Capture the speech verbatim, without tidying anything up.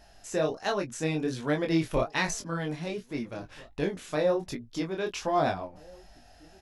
Sell Alexander's remedy for asthma and hay fever. Don't fail to give it a trial.